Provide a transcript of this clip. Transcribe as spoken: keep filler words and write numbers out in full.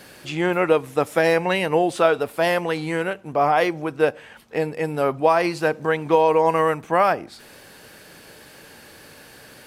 unit of the family and also the family unit and behave with the in, in the ways that bring God honor and praise.